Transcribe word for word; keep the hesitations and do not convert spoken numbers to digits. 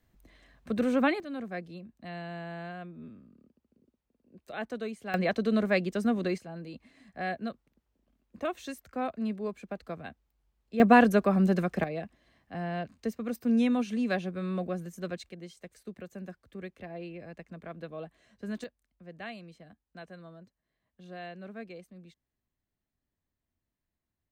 Podróżowanie do Norwegii, e, to, a to do Islandii, a to do Norwegii, to znowu do Islandii. E, no, to wszystko nie było przypadkowe. Ja bardzo kocham te dwa kraje. E, to jest po prostu niemożliwe, żebym mogła zdecydować kiedyś tak w stu procentach, który kraj e, tak naprawdę wolę. To znaczy, wydaje mi się na ten moment, że Norwegia jest mi bliższa.